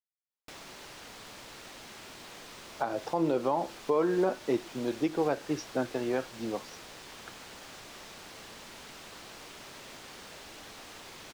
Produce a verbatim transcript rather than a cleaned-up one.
À trente-neuf ans, Paul est une décoratrice d'intérieur divorcée.